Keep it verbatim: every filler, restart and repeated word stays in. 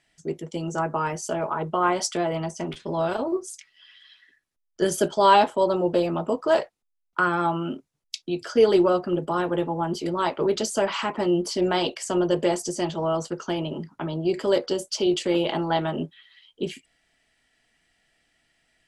with the things I buy. So I buy Australian essential oils. The supplier for them will be in my booklet. Um, you're clearly welcome to buy whatever ones you like, but we just so happen to make some of the best essential oils for cleaning. I mean, eucalyptus, tea tree, and lemon. If